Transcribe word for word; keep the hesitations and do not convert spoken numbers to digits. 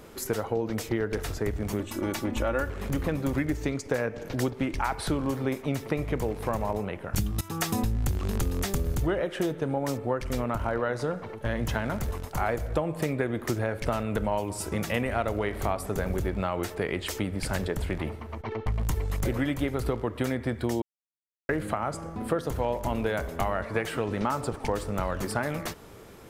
Instead of holding here the facility to each, to each other, you can do really things that would be absolutely unthinkable for a model maker. We're actually at the moment working on a high riser uh, in China. I don't think that we could have done the models in any other way faster than we did now with the H P DesignJet three D. It really gave us the opportunity to very fast, first of all on the, our architectural demands, of course, and our design.